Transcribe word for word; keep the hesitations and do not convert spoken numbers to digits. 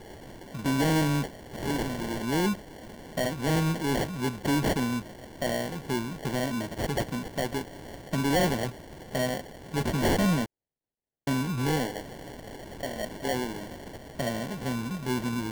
the linen is uh, one is reducing uh, the development of systems budget, and the other, uh, the consumers more uh, slowly uh, than leaving